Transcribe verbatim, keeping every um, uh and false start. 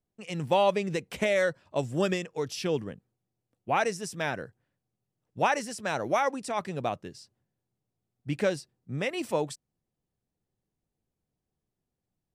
involving the care of women or children. Why does this matter? Why does this matter? Why are we talking about this? Because many folks